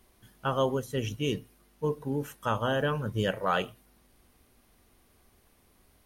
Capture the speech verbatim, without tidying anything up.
Aɣawas ajdid ur k-wufqeɣ ara di ṛṛay.